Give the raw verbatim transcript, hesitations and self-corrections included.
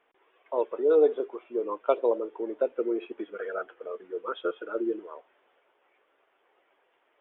El període d'execució en el cas de la Mancomunitat de Municipis Berguedans per a la biomassa serà bianual.